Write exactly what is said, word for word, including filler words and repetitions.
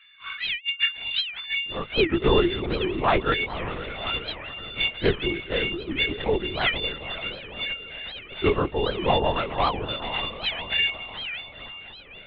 Our capabilities will be migrating. This we say we may totally lack silver bullet, all my problems.